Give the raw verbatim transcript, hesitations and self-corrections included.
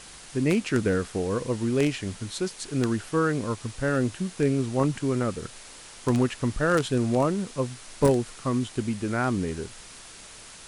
The nature, therefore, of relation consists in the referring or comparing two things one to another, from which comparison one of both comes to be denominated.